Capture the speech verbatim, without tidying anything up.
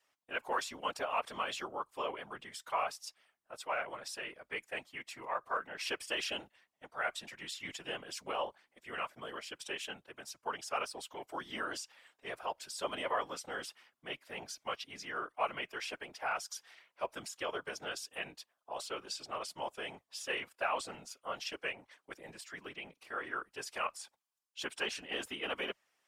And of course, you want to optimize your workflow and reduce costs. That's why I want to say a big thank you to our partner ShipStation, and perhaps introduce you to them as well. If you're not familiar with ShipStation, they've been supporting Side Hustle School for years. They have helped so many of our listeners make things much easier, automate their shipping tasks, help them scale their business, and also, this is not a small thing, save thousands on shipping with industry-leading carrier discounts. ShipStation is the innovative